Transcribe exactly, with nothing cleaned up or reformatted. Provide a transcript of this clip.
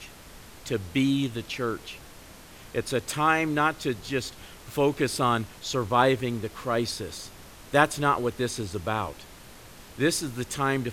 to be the church. It's a time not to just focus on surviving the crisis. That's not what this is about. This is the time to